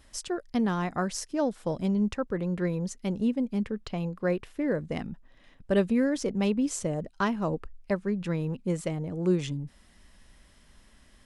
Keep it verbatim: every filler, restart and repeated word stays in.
Esther and I are skillful in interpreting dreams and even entertain great fear of them. But of yours it may be said, I hope, every dream is an illusion.